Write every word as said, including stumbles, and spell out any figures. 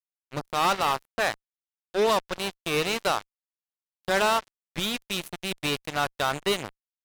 मिसाल आस्तै ओह् अपने शेयरें दा छड़ा बीह् फीसदी बेचना चांह्दे न